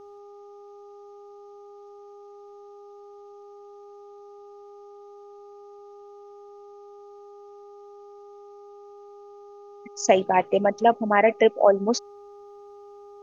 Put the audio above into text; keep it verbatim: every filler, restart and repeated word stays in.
सही बात है, मतलब हमारा ट्रिप ऑलमोस्ट